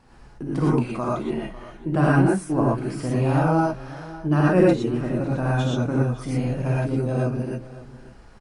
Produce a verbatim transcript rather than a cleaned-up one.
druge godine. Danas u okviru serijala nagrađeni reportaža produkcije Radio Beograd.